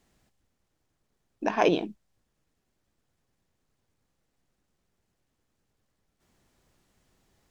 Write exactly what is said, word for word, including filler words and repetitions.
ده حقيقي.